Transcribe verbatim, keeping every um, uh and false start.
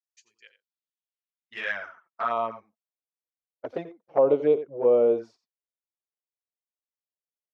actually did. Yeah. Um, I think part of it was